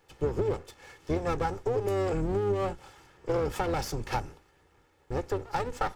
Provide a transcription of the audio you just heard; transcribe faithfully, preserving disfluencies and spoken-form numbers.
berührt, den er dann ohne Mühe äh, verlassen kann. Und einfach